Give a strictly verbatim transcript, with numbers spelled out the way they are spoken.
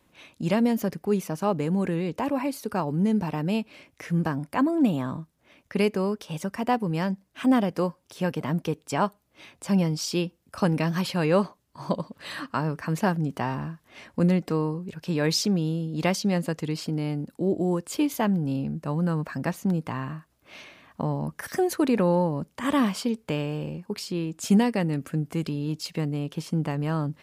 일하면서 듣고 있어서 메모를 따로 할 수가 없는 바람에 금방 까먹네요. 그래도 계속 하다 보면 하나라도 기억에 남겠죠. 정연 씨, 건강하셔요. 아유, 감사합니다. 오늘도 이렇게 열심히 일하시면서 들으시는 오오칠삼 님 너무너무 반갑습니다. 어, 큰 소리로 따라 하실 때 혹시 지나가는 분들이 주변에 계신다면